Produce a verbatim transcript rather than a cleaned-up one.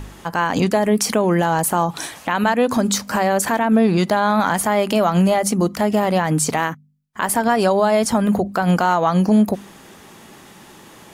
가 유다를 치러 올라와서 라마를 건축하여 사람을 유다 왕 아사에게 왕래하지 못하게 하려 한지라. 아사가 여호와의 전 곡간과 왕궁 곡